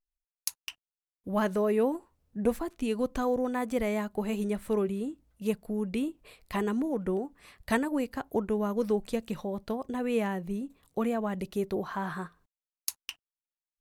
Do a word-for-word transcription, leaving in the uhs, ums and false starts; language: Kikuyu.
Watho ũyũ ndũbatiĩ gũtaũrwo na njĩra ya kũhe hinya bũrũri, gĩkundi, kana mũndũ, kana gwĩka ũndũ wa gũthũkia kĩhooto na wĩyathi ũrĩa wandĩkĩtwo haha.